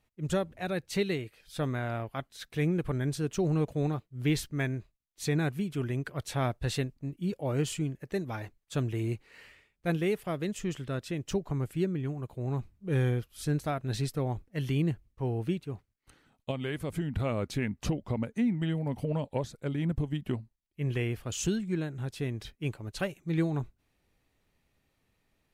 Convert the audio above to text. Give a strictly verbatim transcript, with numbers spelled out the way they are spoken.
jamen så er der et tillæg, som er ret klingende på den anden side, to hundrede kroner, hvis man sender et videolink og tager patienten i øjesyn af den vej som læge. Der er en læge fra Vendsyssel, der har tjent to komma fire millioner kroner øh, siden starten af sidste år, alene på video. Og en læge fra Fyn har tjent to komma en millioner kroner, også alene på video. En læge fra Sydjylland har tjent en komma tre millioner.